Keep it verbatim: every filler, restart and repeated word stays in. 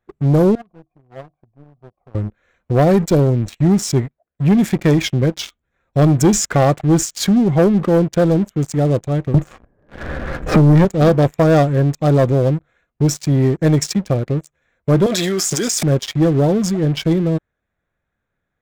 know that you want to do the turn. Why don't use the unification match on this card with two homegrown talents with the other titles? So we had Alba Fire and Isla Dawn with the N X T titles. Why don't you use this match here, Rousey and Shayna